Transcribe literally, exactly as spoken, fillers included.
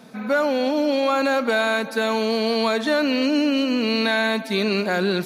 ونباتا وجنات